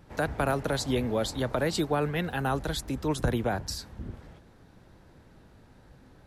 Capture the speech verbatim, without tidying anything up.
adaptat per altres llengües i apareix igualment en altres títols derivats.